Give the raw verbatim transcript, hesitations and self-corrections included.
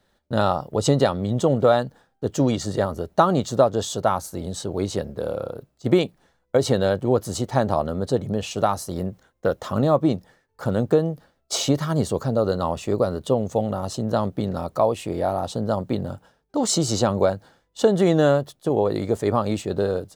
那我先讲民众端的注意是这样子，当你知道这十大死因是危险的疾病，而且呢，如果仔细探讨，那么这里面十大死因的糖尿病可能跟其他你所看到的脑血管的中风啦、心脏病啦、高血压啦、肾脏病啦都息息相关，甚至于呢，这我有一个肥胖医学的